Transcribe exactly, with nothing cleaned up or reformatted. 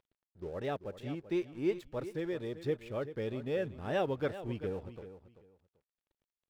દોડ્યા પછી તે એ જ પરસેવે રેબઝેબ શર્ટ પહેરીને નાહ્યા વગર સૂઈ ગયો હતો.